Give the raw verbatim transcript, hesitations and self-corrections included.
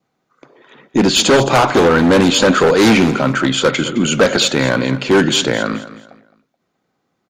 It is still popular in many Central Asian countries such as Uzbekistan and Kyrgyzstan.